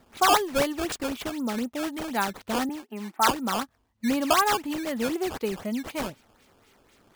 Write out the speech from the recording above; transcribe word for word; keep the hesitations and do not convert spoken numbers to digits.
Imphal railway station મણિપુરની રાજધાની ઇમ્ફાલમાં નિર્માણાધીન railway station છે.